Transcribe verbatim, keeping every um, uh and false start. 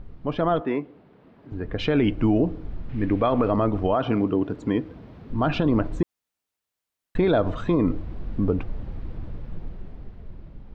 כמו שאמרתי, זה קשה לאיתור, מדובר ברמה גבוהה של מודעות עצמית. מה שאני מציע, להתחיל להבחין